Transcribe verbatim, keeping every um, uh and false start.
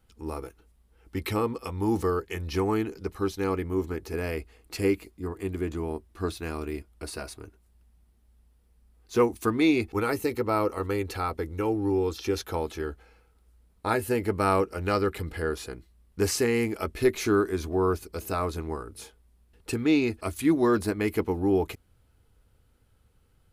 Love it. Become a mover and join the personality movement today. Take your individual personality assessment. So for me, when I think about our main topic, no rules, just culture, I think about another comparison. The saying, a picture is worth a thousand words. To me, a few words that make up a rule